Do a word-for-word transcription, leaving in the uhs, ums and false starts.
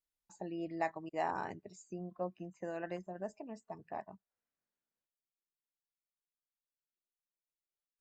salir la comida entre cinco o quince dólares. La verdad es que no es tan caro.